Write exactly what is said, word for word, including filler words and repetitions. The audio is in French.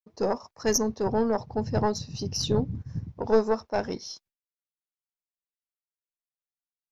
auteurs présenteront leur conférence fiction Revoir Paris.